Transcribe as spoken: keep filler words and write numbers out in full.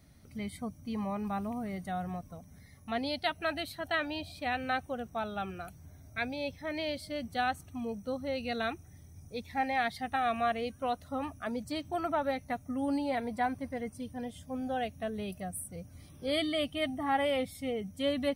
সত্যি মন ভালো হয়ে যাওয়ার মতো। মানে এটা আপনাদের সাথে আমি শেয়ার না করে পারলাম না। আমি এখানে এসে জাস্ট মুগ্ধ হয়ে গেলাম। এখানে আসাটা আমার এই প্রথম। আমি যে কোনোভাবে একটা ক্লু নিয়ে আমি জানতে পেরেছি এখানে সুন্দর একটা লেক আছে। এই লেকের ধারে এসে যে